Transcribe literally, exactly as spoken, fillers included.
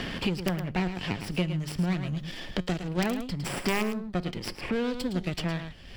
He was going about the house again this morning, but that white and still that it is cruel to look at her.